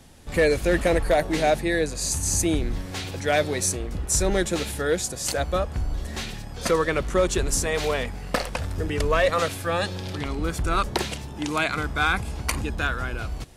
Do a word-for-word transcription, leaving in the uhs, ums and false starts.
Okay, the third kind of crack we have here is a seam, a driveway seam. It's similar to the first, a step up. So we're gonna approach it in the same way. We're gonna be light on our front, we're gonna lift up, be light on our back, and get that right up.